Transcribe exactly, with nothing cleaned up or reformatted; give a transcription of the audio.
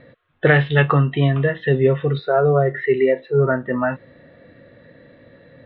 Tras la contienda se vio forzado a exiliarse durante más